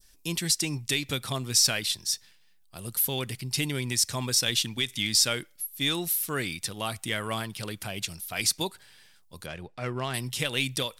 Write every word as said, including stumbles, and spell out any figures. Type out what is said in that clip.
interesting, deeper conversations. I look forward to continuing this conversation with you, so feel free to like the Orion Kelly page on Facebook or go to orion kelly dot